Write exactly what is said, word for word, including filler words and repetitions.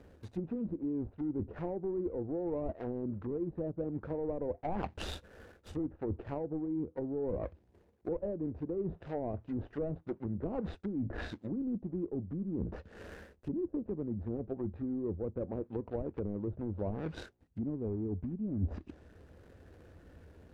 His teachings is through the Calvary, Aurora, and Grace F M Colorado apps. Search for Calvary, Aurora. Well, Ed, in today's talk, you stressed that when God speaks, we need to be obedient. Can you think of an example or two of what that might look like in our listeners' lives? You know, the obedience